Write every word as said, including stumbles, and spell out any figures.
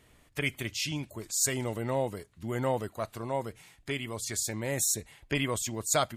tre tre cinque sei nove nove due nove quattro nove per i vostri sms, per i vostri WhatsApp.